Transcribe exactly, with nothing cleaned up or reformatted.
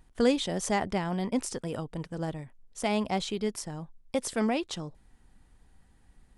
Felicia sat down and instantly opened the letter, saying as she did so, "It's from Rachel."